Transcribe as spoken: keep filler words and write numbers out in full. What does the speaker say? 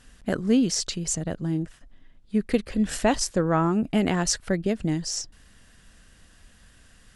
"At least," he said at length, "you could confess the wrong and ask forgiveness."